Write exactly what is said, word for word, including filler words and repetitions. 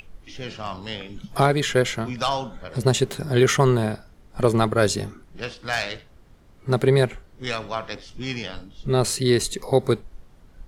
А вишеша значит лишенное разнообразия. Например, у нас есть опыт